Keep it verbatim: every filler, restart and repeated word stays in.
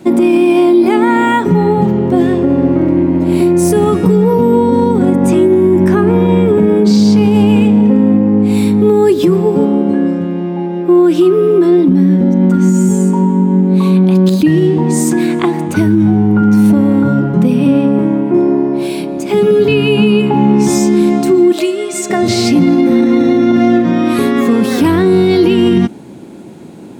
Det la håpe så gode ting kan skje. Må jord og himmel møtes, et lys er tent for det. Tenn lys, to lys skal skinne, for kjærlig